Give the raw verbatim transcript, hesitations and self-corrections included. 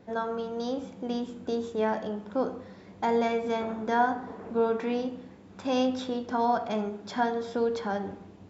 the nominees' list this year include Alexander Guthrie Tay Chee Toh and Chen Sucheng